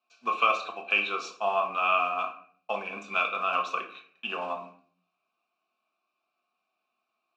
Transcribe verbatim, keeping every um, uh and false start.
the first couple pages on uh, on the internet, and I was like, yawn.